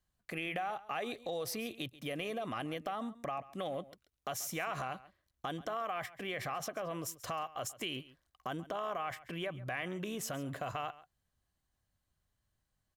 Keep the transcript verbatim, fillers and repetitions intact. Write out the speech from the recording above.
क्रीडा I O C इत्यनेन मान्यतां प्राप्नोत् अस्याः अन्ताराष्ट्रियशासकसंस्था अस्ति अन्ताराष्ट्रियब्याण्डीसङ्घः।